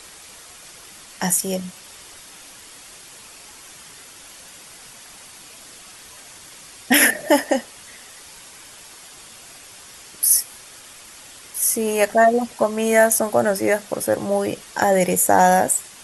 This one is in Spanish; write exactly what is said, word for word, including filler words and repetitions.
Así es. S- Sí, acá las comidas son conocidas por ser muy aderezadas.